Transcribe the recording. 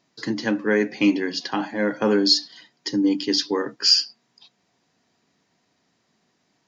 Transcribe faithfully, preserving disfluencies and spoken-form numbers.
contemporary painters to hire others to make his works.